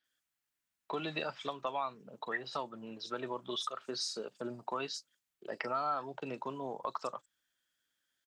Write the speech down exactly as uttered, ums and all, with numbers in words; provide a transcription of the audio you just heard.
كل دي افلام طبعا كويسه، وبالنسبه لي برضو سكارفيس فيلم كويس، لكن انا ممكن يكونوا اكتر